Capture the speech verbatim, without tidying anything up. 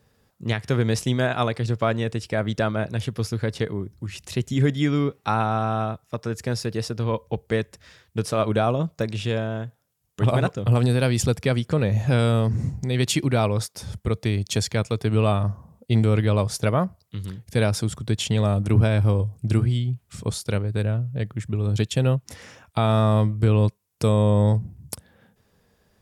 Nějak to vymyslíme, ale každopádně teďka vítáme naše posluchače u už třetího dílu a v atletickém světě se toho opět docela událo, takže pojďme Hla, na to. Hlavně teda výsledky a výkony. Uh, největší událost pro ty české atlety byla Indoor Gala Ostrava, mm-hmm. která se uskutečnila druhého druhého v Ostravě teda, jak už bylo řečeno. A bylo to